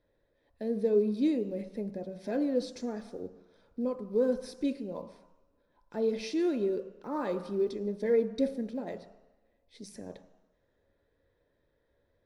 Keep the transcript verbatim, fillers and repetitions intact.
And though you may think that a valueless trifle, not worth speaking of, I assure you I view it in a very different light," she said.